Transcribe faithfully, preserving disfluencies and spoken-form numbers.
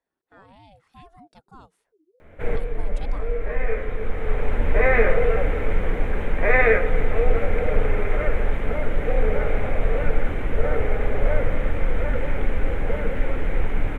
I haven't a cough. I'm going to